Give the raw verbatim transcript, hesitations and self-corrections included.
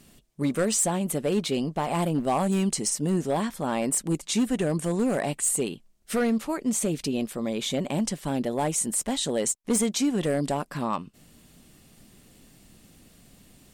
Reverse signs of aging by adding volume to smooth laugh lines with Juvederm Volure X C. For important safety information and to find a licensed specialist, visit Juvederm dot com.